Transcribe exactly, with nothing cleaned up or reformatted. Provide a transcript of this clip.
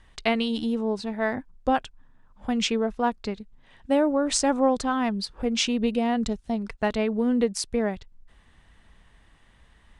any evil to her, but, when she reflected, there were several times when she began to think that a wounded spirit